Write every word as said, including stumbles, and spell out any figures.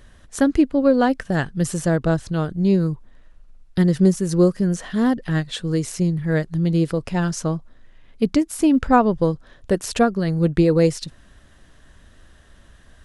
Some people were like that, Missus Arbuthnot knew, and if Missus Wilkins had actually seen her at the medieval castle, it did seem probable that struggling would be a waste of